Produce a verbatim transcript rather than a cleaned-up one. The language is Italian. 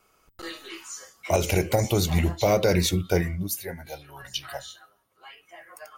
Altrettanto sviluppata risulta l'industria metallurgica.